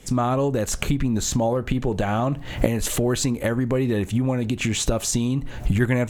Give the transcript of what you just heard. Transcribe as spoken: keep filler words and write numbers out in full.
model that's keeping the smaller people down, and it's forcing everybody that if you want to get your stuff seen, you're gonna have